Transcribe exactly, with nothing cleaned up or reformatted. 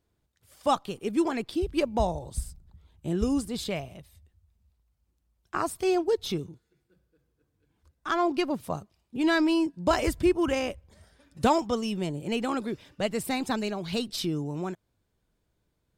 Fuck it. If you want to keep your balls and lose the shaft, I'll stand with you. I don't give a fuck. You know what I mean? But it's people that don't believe in it and they don't agree. But at the same time, they don't hate you and want